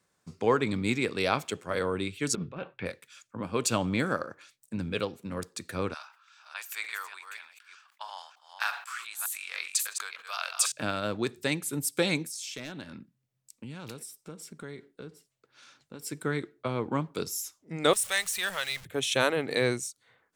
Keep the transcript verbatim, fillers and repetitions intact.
Boarding immediately after priority, here's a butt pic from a hotel mirror in the middle of North Dakota. I figure we can all appreciate a good butt. Uh, with thanks and spanks, Shannon. Yeah, that's that's a great that's that's a great uh, rumpus. No Spanx here, honey, because Shannon is